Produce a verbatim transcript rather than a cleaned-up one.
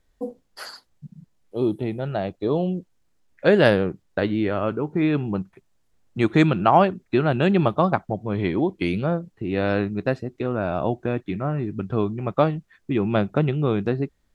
Ừ thì nên là kiểu ấy là tại vì ờ, đôi khi mình nhiều khi mình nói kiểu là nếu như mà có gặp một người hiểu chuyện á thì ờ, người ta sẽ kêu là ok chuyện đó thì bình thường, nhưng mà có ví dụ mà có những người người ta sẽ